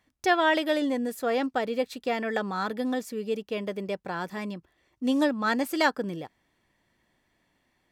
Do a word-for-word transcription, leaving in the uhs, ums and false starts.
കുറ്റവാളികളിൽ നിന്ന് സ്വയം പരിരക്ഷിക്കാനുള്ള മാർഗങ്ങൾ സ്വീകരിക്കേണ്ടതിൻറെ പ്രാധാന്യം നിങ്ങൾ മനസ്സിലാക്കുന്നില്ല.